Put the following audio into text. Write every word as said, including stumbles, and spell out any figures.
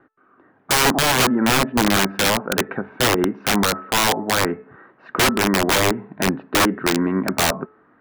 I am already imagining myself at a cafe somewhere far away, scribbling away and daydreaming about the